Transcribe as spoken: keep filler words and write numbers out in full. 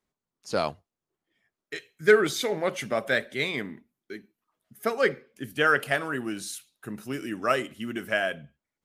So it, there was so much about that game. It felt like if Derrick Henry was completely right, he would have had